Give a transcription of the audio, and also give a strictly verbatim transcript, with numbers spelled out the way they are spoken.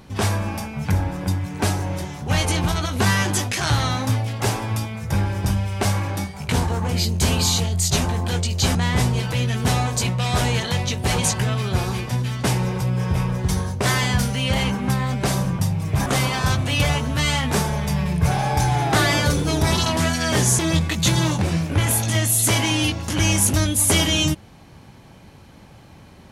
Waiting for the van to come. Corporation t-shirt, stupid bloody Jim man. You've been a naughty boy, you let your face grow long. I am the Eggman. They are the Eggmen. I am the walrus. Look at you, Mister City Policeman sitting.